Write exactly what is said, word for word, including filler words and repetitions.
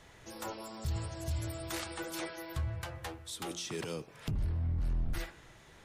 Switch it up.